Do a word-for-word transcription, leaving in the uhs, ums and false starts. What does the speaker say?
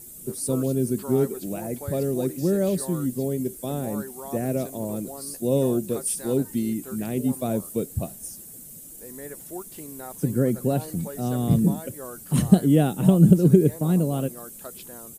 if someone is a good lag putter, like where else are you going to find data on slow but slopey ninety-five foot putts? They made it fourteen nothing. That's a great question. Um, yeah, I don't know that we would find a lot of touchdown.